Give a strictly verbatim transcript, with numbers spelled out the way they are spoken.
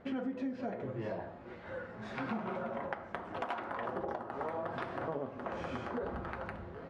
Every two seconds? Yeah. Oh.